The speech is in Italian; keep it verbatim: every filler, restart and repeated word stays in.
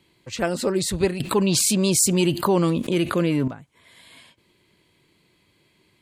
C'erano solo i super ricconissimissimi ricconi, i ricconi di Dubai.